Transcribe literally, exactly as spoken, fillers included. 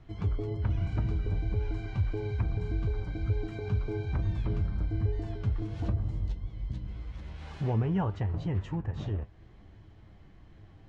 我们要展现出的是